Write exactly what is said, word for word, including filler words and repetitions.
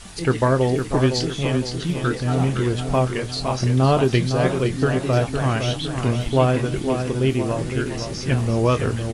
Mister Bartle put his hands deeper down into his pockets and nodded exactly thirty-five times to imply that it was the lady lodger and no other.